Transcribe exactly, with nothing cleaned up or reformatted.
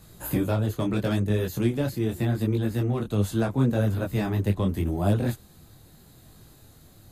Ciudades completamente destruidas y decenas de miles de muertos. La cuenta desgraciadamente continúa. El resto